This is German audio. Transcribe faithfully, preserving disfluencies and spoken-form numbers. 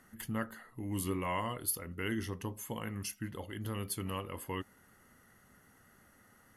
Knack Roeselare ist ein belgischer Top-Verein und spielt auch international erfolgreich.